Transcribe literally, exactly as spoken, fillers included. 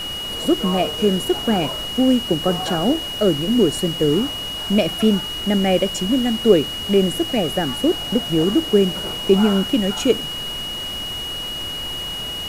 giúp mẹ thêm sức khỏe, vui cùng con cháu ở những mùa xuân tới. Mẹ Phin năm nay đã chín mươi lăm tuổi nên sức khỏe giảm sút, lúc nhớ lúc quên. Thế nhưng khi nói chuyện